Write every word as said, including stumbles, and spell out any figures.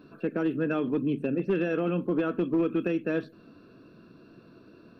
czekaliśmy na obwodnicę. Myślę, że rolą powiatu było tutaj też